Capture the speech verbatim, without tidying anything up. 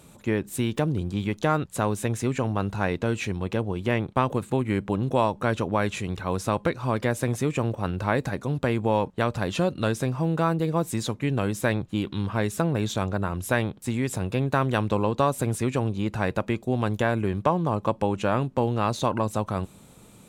月至今年二月間，就性小眾問題對傳媒嘅回應，包括呼籲本國繼續為全球受迫害嘅性小眾群體提供庇護，又提出女性空間應該只屬於女性，而唔係生理上嘅男性。至於曾經擔任杜魯多性小眾議題特別顧問嘅聯邦內閣部長布瓦索洛就強